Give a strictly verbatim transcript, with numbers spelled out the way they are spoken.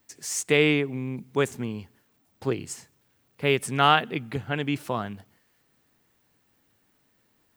stay with me, please. Okay, it's not going to be fun.